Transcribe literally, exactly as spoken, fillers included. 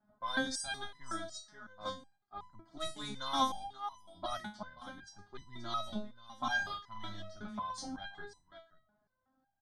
by the sudden appearance of a completely novel body plan. It's completely novel phyla coming into the fossil record.